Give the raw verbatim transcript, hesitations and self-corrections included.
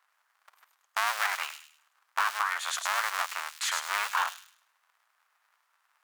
Already, Bob Myers is already looking to re-up.